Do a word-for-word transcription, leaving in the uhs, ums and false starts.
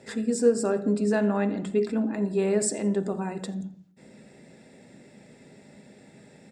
Krise sollten dieser neuen Entwicklung ein jähes Ende bereiten.